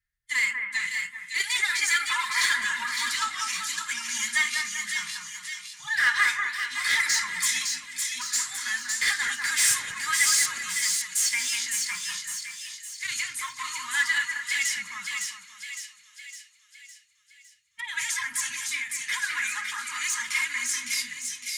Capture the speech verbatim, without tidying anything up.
对对对，人家让这些不好看的，我觉得我眼睛都被粘在脸上。我哪怕不看手机，我出门看到一棵树，我都在手里潜意识的想法，就已经走火入魔到这个这个情况。但有些想进去，看到每一个房子我就想开门进去。